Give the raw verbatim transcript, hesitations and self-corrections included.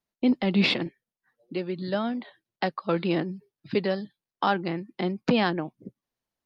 In addition, David learned accordion, fiddle, organ, and piano.